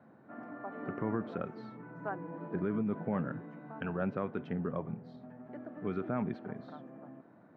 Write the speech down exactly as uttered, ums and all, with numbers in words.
The proverb says, they live in the corner and rent out the chamber ovens. It was a family space.